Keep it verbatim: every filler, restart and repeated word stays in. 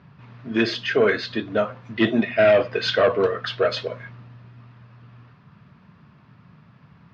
this choice did not didn't have the Scarborough Expressway.